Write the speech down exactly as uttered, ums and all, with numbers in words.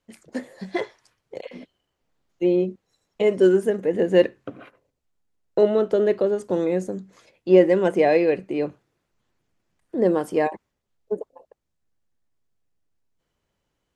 Sí, entonces empecé a hacer un montón de cosas con eso y es demasiado divertido, demasiado.